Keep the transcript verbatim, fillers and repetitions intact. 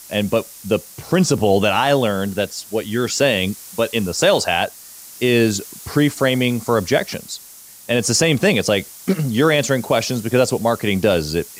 And but the principle that I learned, that's what you're saying, but in the sales hat, is pre-framing for objections. And it's the same thing. It's like you're answering questions because that's what marketing does. It